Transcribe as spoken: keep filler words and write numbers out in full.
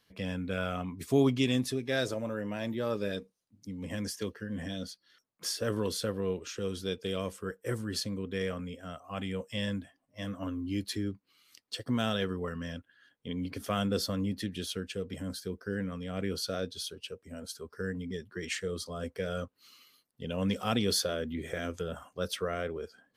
And um, before we get into it, guys, I want to remind y'all that Behind the Steel Curtain has several, several shows that they offer every single day on the uh, audio end and on YouTube. Check them out everywhere, man. And you can find us on YouTube. Just search up Behind the Steel Curtain. On the audio side, just search up Behind the Steel Curtain. You get great shows like, uh, you know, on the audio side, you have the Let's Ride with